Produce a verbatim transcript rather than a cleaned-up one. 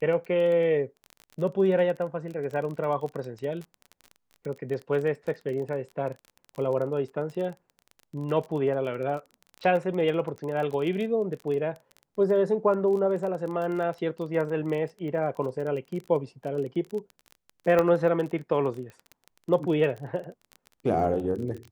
creo que no pudiera ya tan fácil regresar a un trabajo presencial. Creo que después de esta experiencia de estar colaborando a distancia, no pudiera, la verdad. Chance me diera la oportunidad de algo híbrido, donde pudiera, pues de vez en cuando, una vez a la semana, ciertos días del mes, ir a conocer al equipo, a visitar al equipo, pero no necesariamente ir todos los días. No pudiera. Claro, yo